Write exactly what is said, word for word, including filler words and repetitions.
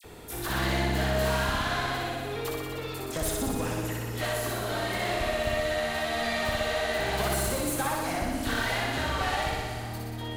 Just who I am. Just who I am. But since I am, I am the way.